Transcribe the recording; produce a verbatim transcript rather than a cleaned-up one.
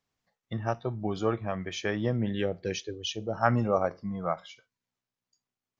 این حتی بزرگ هم بشه، یه میلیارد داشته باشه به همین راحتی میبخشه.